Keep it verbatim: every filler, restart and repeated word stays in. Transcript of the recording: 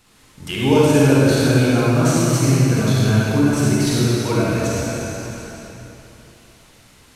Llegó a ser la tercera liga más inicial internacional con la selección holandesa.